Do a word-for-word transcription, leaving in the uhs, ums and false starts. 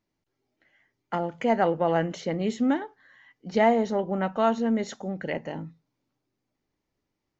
El què del valencianisme ja és alguna cosa més concreta.